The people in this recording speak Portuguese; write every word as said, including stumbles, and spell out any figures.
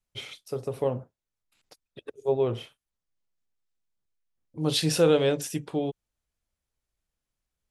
de certa forma, valores. Mas sinceramente, tipo,